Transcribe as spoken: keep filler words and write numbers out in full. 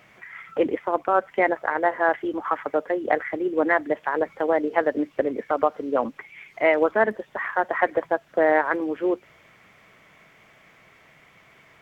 الإصابات كانت أعلاها في محافظتي الخليل ونابلس على التوالي، هذا بالنسبة للإصابات اليوم. وزارة الصحة تحدثت عن وجود